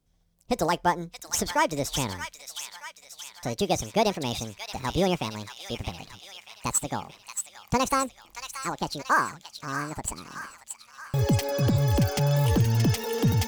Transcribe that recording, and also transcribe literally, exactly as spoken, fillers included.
hit the like button, subscribe to this channel, so that you get some good information to help you and your family be prepared. That's the goal. Till next time, I will catch you all on the flip side.